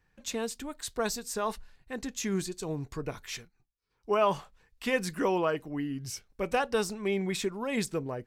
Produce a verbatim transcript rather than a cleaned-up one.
a chance to express itself and to choose its own production. Well, kids grow like weeds, but that doesn't mean we should raise them like